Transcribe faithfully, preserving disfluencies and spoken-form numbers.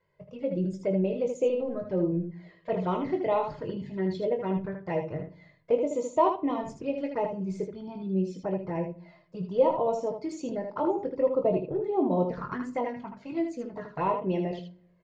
Korporatiewe dienste met Lesego Motaung vir wangedrag en finansiële wanpraktyke. Dit is 'n stap na aanspreeklikheid en dissipline in die munisipaliteit. Die D A sal toesien dat almal betrokke by die onreëlmatige aanstelling van vyf en sewentig werknemers